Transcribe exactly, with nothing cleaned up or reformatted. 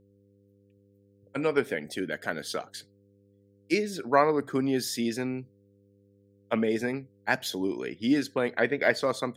Another thing, too, that kind of sucks. Is Ronald Acuna's season amazing? Absolutely. He is playing, I think I saw something